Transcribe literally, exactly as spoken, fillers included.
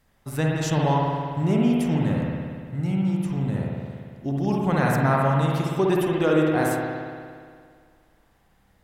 ذهن شما نمیتونه نمیتونه عبور کنه از موانعی که خودتون دارید از